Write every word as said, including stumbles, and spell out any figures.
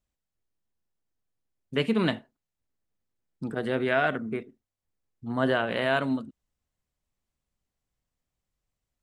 देखी तुमने? गजब यार, बे- मजा आ गया यार।